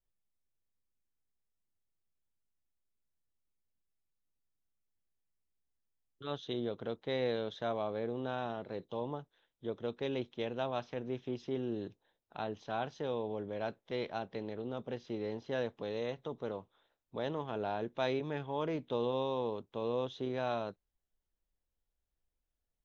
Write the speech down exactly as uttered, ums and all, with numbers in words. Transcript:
No, sí, yo creo que, o sea, va a haber una retoma. Yo creo que la izquierda va a ser difícil alzarse o volver a, te- a tener una presidencia después de esto, pero bueno, ojalá el país mejore y todo, todo siga.